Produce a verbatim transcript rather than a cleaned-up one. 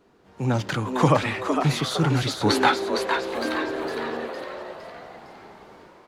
Un altro cuore, un sussurro, una risposta.